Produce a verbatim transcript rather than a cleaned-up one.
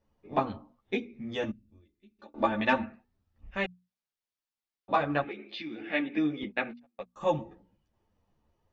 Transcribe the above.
bằng x nhân với x cộng ba mươi lăm. hai ba mươi lăm x trừ hai mươi tư nghìn năm trăm bằng không.